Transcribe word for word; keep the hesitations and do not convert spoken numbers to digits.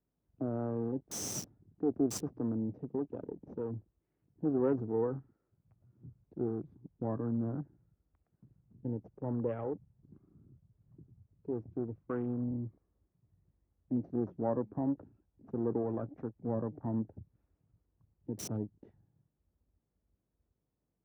Uh, let's go through the system and take a look at it. So here's a reservoir. There's water in there, and it's plumbed out. Goes through the frame into this water pump. It's a little electric water pump. It's like